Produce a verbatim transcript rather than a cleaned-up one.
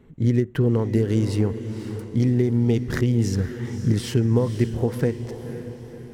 Il les tourne en dérision, il les méprise, il se moque des prophètes.